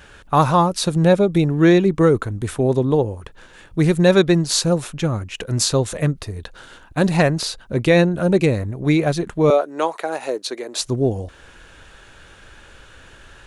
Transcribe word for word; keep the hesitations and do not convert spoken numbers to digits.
Our hearts have never been really broken before the Lord. We have never been self-judged and self-emptied, and hence, again and again, we as it were knock our heads against the wall.